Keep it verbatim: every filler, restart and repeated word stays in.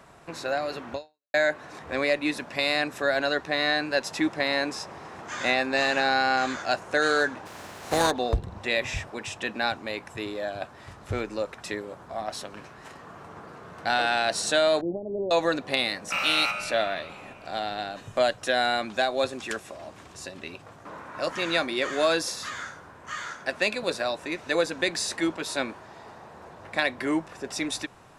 So that was a bowl there. And then we had to use a pan for another pan. That's two pans. And then um, a third horrible dish, which did not make the uh, food look too awesome. Uh, so we went a little over in the pans. Eh, sorry. Uh, but um, that wasn't your fault, Cindy. Healthy and yummy. It was, I think it was healthy. There was a big scoop of some kind of goop that seems to